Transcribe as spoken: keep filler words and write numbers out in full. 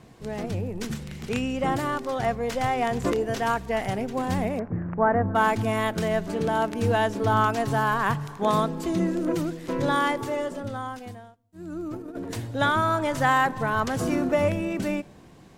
Rain. Eat an apple every day and see the doctor anyway. What if I can't live to love you as long as I want to? Life isn't long enough, long as I promise you, baby.